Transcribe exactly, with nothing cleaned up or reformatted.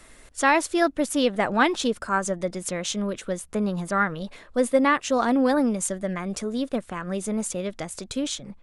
Sarsfield perceived that one chief cause of the desertion, which was thinning his army, was the natural unwillingness of the men to leave their families in a state of destitution.